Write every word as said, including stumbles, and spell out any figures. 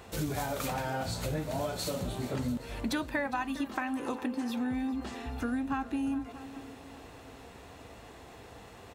who had it last. I think all that stuff was becoming... And Joe Paravati, he finally opened his room for room hopping.